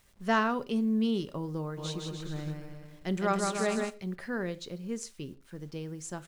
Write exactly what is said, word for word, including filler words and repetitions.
Thou in me, O Lord, she would pray, and draw strength and courage at his feet for the daily suffering.